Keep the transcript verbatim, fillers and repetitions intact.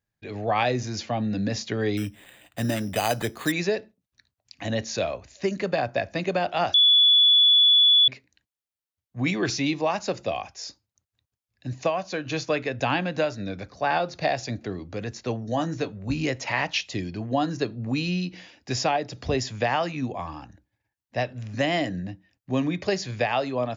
rises from the mystery, and then God decrees it, and it's so. Think about that. Think about us. We receive lots of thoughts, and thoughts are just like a dime a dozen. They're the clouds passing through, but it's the ones that we attach to, the ones that we decide to place value on, that then when we place value on a